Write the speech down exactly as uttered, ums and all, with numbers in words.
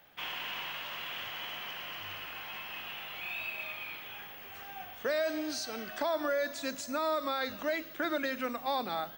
Friends and comrades, it's now my great privilege and honor